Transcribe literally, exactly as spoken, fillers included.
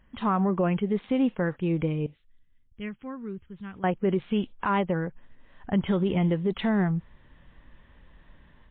and Tom were going to the city for a few days. Therefore, Ruth was not likely to see either until the end of the term.